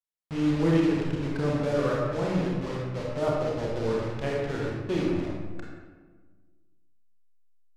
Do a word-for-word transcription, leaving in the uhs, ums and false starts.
He wishes to become better acquainted with the vessel before he takes her to sea.